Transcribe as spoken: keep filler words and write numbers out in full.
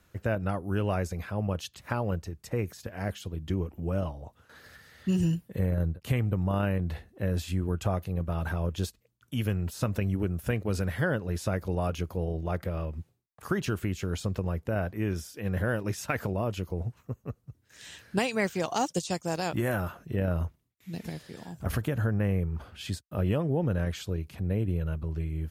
like that, not realizing how much talent it takes to actually do it well. Mm-hmm. And came to mind as you were talking about how just even something you wouldn't think was inherently psychological, like a creature feature or something like that, is inherently psychological. Nightmare Fuel. I'll have to check that out. Yeah, yeah. Nightmare Fuel. I forget her name. She's a young woman, actually, Canadian, I believe.